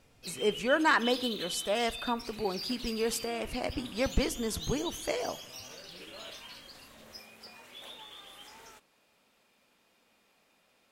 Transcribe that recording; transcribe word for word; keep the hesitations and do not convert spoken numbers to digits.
If you're not making your staff comfortable and keeping your staff happy, your business will fail.